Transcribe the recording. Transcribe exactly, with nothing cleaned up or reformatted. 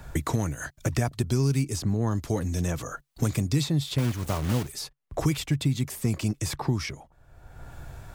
Every corner, adaptability is more important than ever. When conditions change without notice, quick strategic thinking is crucial.